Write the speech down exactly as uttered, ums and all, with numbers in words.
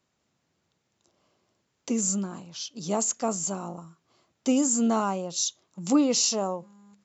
ты знаешь я сказала ты знаешь вышел